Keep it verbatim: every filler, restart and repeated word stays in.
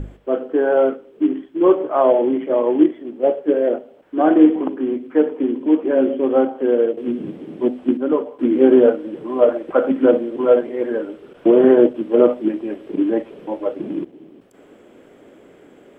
But uh, it's not our wish. Our wish is that uh, money could be kept in good hands so that uh, we would develop the areas, rural, particularly rural areas, where development has been lacking over the years.